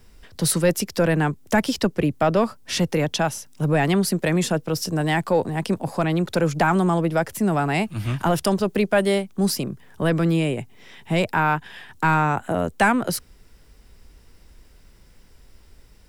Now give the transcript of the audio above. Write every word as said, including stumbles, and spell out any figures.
To sú veci, ktoré nám v takýchto prípadoch šetria čas. Lebo ja nemusím premýšľať proste nad nejakou, nejakým ochorením, ktoré už dávno malo byť vakcinované, uh-huh. ale v tomto prípade musím, lebo nie je. Hej, a, a e, tam